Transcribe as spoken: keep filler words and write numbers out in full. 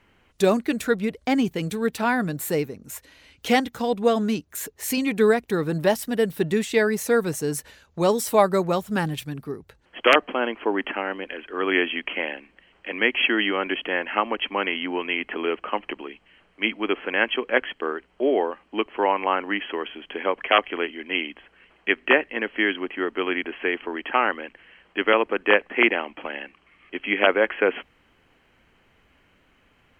Don't contribute anything to retirement savings. Kent Caldwell Meeks, Senior Director of Investment and Fiduciary Services, Wells Fargo Wealth Management Group. Start planning for retirement as early as you can, and make sure you understand how much money you will need to live comfortably. Meet with a financial expert or look for online resources to help calculate your needs. If debt interferes with your ability to save for retirement, develop a debt paydown plan. If you have excess